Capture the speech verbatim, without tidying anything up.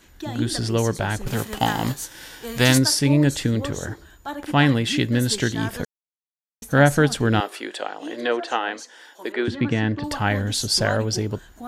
Goose's lower back with her palm, then singing a tune to her. Finally, she administered ether. Her efforts were not futile. In no time, the goose began to tire, so Sarah was able